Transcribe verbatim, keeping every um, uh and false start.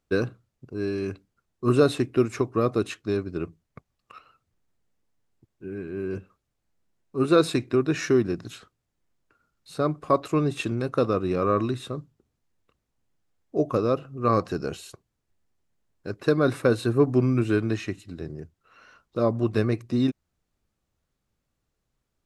de e, özel sektörü çok rahat açıklayabilirim. E, Özel sektörde şöyledir. Sen patron için ne kadar yararlıysan o kadar rahat edersin. Ya temel felsefe bunun üzerinde şekilleniyor. Daha bu demek değil.